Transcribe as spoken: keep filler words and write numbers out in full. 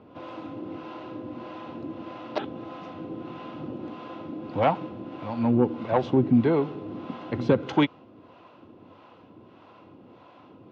Well, I don't know what else we can do except tweak.